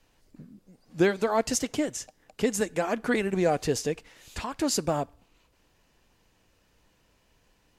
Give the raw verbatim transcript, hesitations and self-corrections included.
they're they're autistic kids, kids that God created to be autistic. Talk to us about